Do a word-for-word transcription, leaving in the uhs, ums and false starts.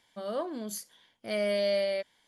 mãos.